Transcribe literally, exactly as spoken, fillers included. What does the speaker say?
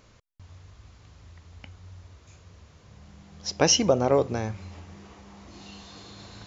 спасибо народное